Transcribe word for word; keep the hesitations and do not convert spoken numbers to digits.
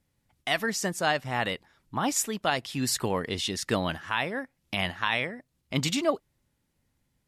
Ever since I've had it, my Sleep I Q score is just going higher and higher. And did you know